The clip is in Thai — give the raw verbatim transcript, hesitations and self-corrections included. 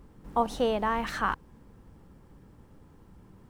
โอเคได้ค่ะ